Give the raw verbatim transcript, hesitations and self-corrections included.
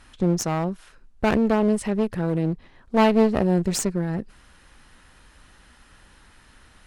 himself, buttoned on his heavy coat, and lighted another cigarette.